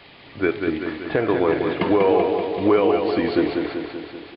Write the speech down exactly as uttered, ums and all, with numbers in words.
that the tenderloin is well, well seasoned.